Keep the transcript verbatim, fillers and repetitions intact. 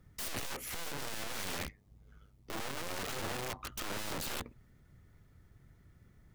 The following way, the more I walk towards it,